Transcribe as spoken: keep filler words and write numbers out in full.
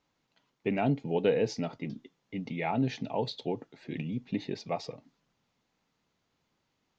Benannt wurde es nach dem indianischen Ausdruck für „liebliches Wasser“.